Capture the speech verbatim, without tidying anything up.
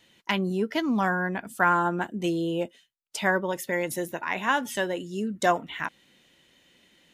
And you can learn from the terrible experiences that I have so that you don't have.